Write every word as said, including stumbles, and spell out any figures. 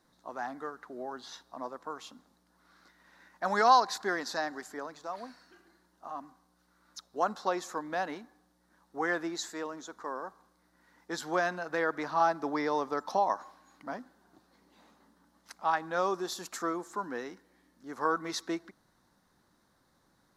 of anger towards another person. And we all experience angry feelings, don't we? Um, one place for many where these feelings occur is when they are behind the wheel of their car, right? I know this is true for me. You've heard me speak